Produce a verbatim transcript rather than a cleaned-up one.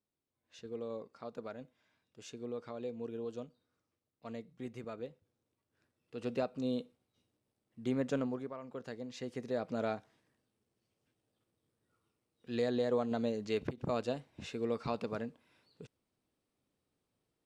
সেগুলো খাওয়াতে পারেন। তো সেগুলো খাওয়ালে মুরগির ওজন অনেক বৃদ্ধি পাবে। তো যদি আপনি ডিমের জন্য মুরগি পালন করে থাকেন, সেই ক্ষেত্রে আপনারা লেয়ার লেয়ার ওয়ান নামে যে ফিড পাওয়া যায় সেগুলো খাওয়াতে পারেন।